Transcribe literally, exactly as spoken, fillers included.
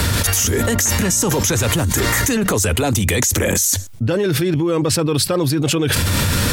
trzy. Ekspresowo przez Atlantyk. Tylko z Atlantic Express. Daniel Fried, były ambasador Stanów Zjednoczonych